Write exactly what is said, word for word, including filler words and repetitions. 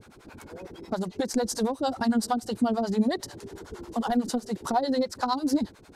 Also bis letzte Woche einundzwanzig Mal war sie mit und einundzwanzig Preise, jetzt kam sie